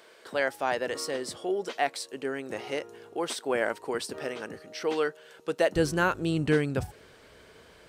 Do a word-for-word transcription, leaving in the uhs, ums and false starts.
clarify that it says hold X during the hit, or square, of course, depending on your controller, but that does not mean during the